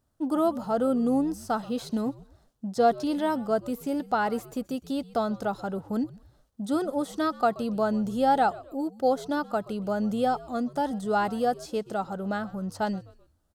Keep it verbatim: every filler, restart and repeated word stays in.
म्यान्ग्रोभहरू नुन सहिष्णु, जटिल र गतिशील पारिस्थितिकी तन्त्रहरू हुन् जुन उष्णकटिबन्धीय र उपोष्णकटिबन्धीय अन्तर ज्वारीय क्षेत्रहरूमा हुन्छन्।